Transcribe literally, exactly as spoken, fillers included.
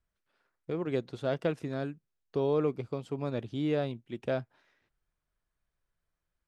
Pues porque tú sabes que al final todo lo que es consumo de energía implica